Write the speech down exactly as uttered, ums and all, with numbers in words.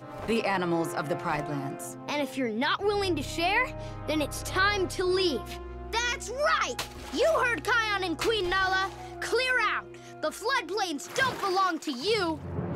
The animals of the Pride Lands. And if you're not willing to share, then it's time to leave. That's right! You heard Kion and Queen Nala. Clear out! The floodplains don't belong to you.